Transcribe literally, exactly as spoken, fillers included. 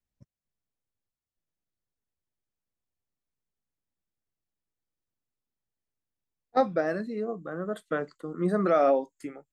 Va bene, sì, va bene, perfetto. Mi sembra ottimo.